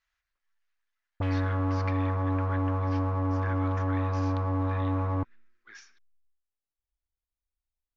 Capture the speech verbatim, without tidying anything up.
Servants came and went with silver trays laden with